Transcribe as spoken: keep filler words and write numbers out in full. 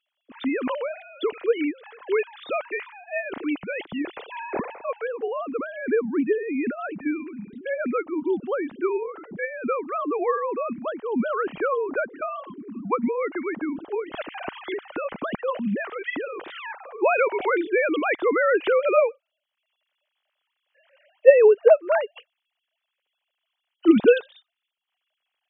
So please, quit sucking, and we thank you. Available on demand every day in iTunes and the Google Play Store and around the world on Michael Mara Show dot com. What more can we do for you? It's the Michael Mara Show. Wide open Wednesday on the Michael Mara Show. Hello. Hey, what's up, Mike? Who's this?